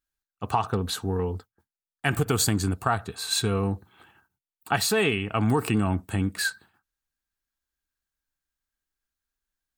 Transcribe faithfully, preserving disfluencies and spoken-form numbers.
apocalypse world and put those things into practice. So I say I'm working on Pinks,